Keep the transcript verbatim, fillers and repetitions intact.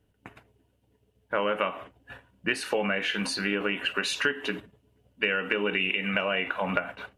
However, this formation severely restricted their ability in melee combat.